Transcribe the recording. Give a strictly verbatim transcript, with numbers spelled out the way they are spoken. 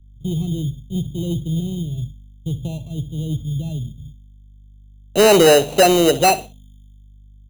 two hundred installation manual for fault isolation guidance. And we'll send me a vet